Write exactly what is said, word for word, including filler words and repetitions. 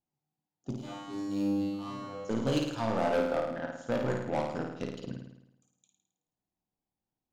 The park was named in honor of the late Colorado Governor Frederick Walker Pitkin.